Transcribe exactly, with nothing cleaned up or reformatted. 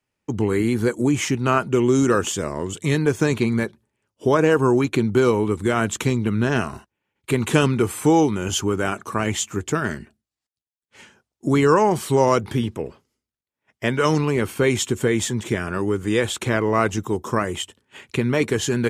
believe that we should not delude ourselves into thinking that whatever we can build of God's kingdom now can come to fullness without Christ's return. We are all flawed people, and only a face-to-face encounter with the eschatological Christ can make us into